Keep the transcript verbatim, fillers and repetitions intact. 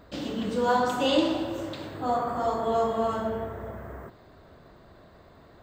બીજું આવશે ખ ખ ગ ગ